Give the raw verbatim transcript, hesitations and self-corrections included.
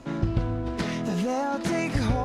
They'll take